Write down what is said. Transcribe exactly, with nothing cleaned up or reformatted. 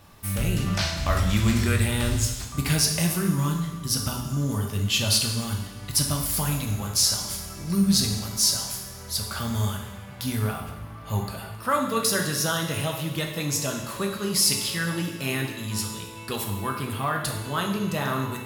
Hey, are you in good hands? Because every run is about more than just a run. It's about finding oneself, losing oneself. So come on, gear up, Hoka. Chromebooks are designed to help you get things done quickly, securely, and easily. Go from working hard to winding down with